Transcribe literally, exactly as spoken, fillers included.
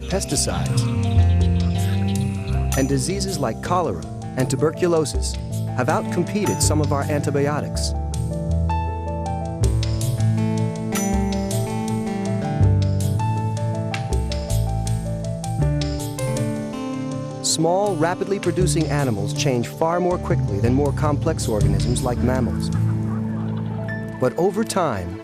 pesticides, and diseases like cholera and tuberculosis have outcompeted some of our antibiotics. Small, rapidly producing animals change far more quickly than more complex organisms like mammals. But over time,